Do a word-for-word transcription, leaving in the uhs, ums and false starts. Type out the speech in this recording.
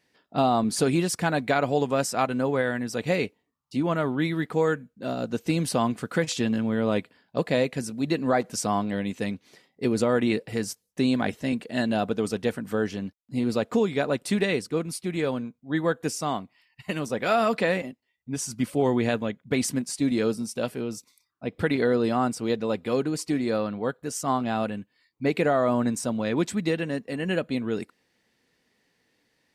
Um, so he just kind of got a hold of us out of nowhere and he was like, hey, do you want to re-record uh, the theme song for Christian? And we were like, okay, because we didn't write the song or anything. It was already his theme, I think, and uh, but there was a different version. He was like, cool, you got like two days. Go to the studio and rework this song. And it was like, oh, okay. And this is before we had like basement studios and stuff. It was like pretty early on. So we had to like go to a studio and work this song out and make it our own in some way, which we did. And it, it ended up being really cool.